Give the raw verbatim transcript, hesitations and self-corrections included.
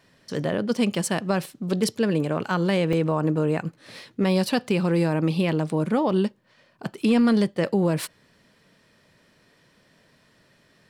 Så vidare. Och då tänker jag så här, varför, det spelar väl ingen roll, alla är vi barn i början. Men jag tror att det har att göra med hela vår roll. Att är man lite oerfaren